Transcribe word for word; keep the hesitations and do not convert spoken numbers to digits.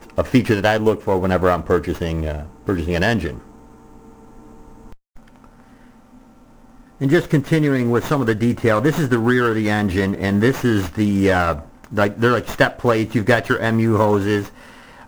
a feature that I look for whenever I'm purchasing uh, purchasing an engine. And just continuing with some of the detail, this is the rear of the engine, and this is the uh, like they're like step plates. You've got your M U hoses.